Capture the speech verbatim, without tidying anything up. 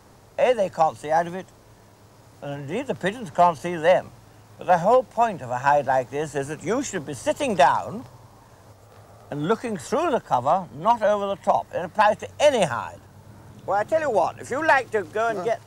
A, they can't see out of it, and indeed the pigeons can't see them. But the whole point of a hide like this is that you should be sitting down and looking through the cover, not over the top. It applies to any hide. Well, I tell you what, if you like to go and get